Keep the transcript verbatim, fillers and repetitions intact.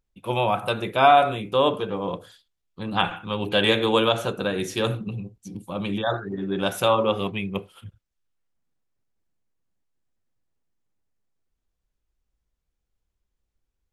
y como bastante carne y todo, pero nada, me gustaría que vuelva esa tradición familiar de- del asado los domingos.